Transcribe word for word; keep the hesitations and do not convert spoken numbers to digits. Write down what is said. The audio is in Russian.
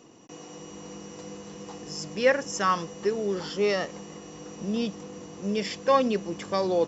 сбер сам ты уже не не что нибудь холодное